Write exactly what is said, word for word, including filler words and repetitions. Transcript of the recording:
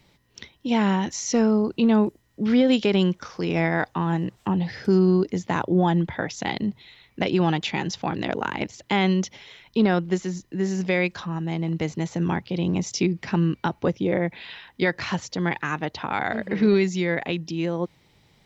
Yeah, so, you know, really getting clear on on who is that one person that you want to transform their lives. And, you know, this is this is very common in business and marketing, is to come up with your your customer avatar, who Mm-hmm. is your ideal